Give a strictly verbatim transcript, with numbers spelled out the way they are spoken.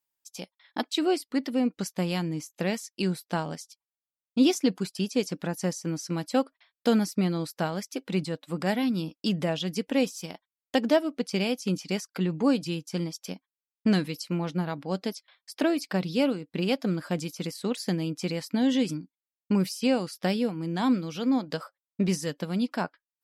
отчего испытываем постоянный стресс и усталость. Если пустить эти процессы на самотек, то на смену усталости придет выгорание и даже депрессия. Тогда вы потеряете интерес к любой деятельности. Но ведь можно работать, строить карьеру и при этом находить ресурсы на интересную жизнь. Мы все устаем, и нам нужен отдых. Без этого никак.